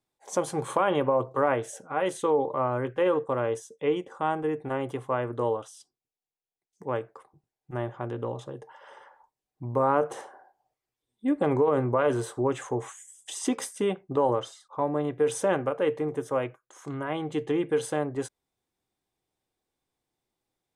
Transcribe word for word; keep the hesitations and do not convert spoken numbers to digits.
Something funny about price. I saw a retail price eight hundred ninety-five dollars, like nine hundred dollars, right? But you can go and buy this watch for sixty dollars. How many percent? But I think it's like ninety-three percent discount.